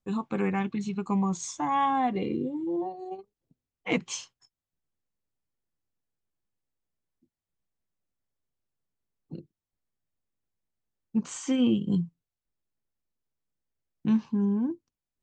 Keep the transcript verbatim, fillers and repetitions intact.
Dijo, pero era al principio como Sare. Sí. Ujú.